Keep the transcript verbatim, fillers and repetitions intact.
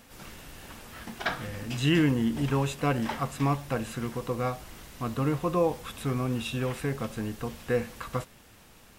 自由に移動したり集まったりすることがどれほど普通の日常生活にとって欠かせない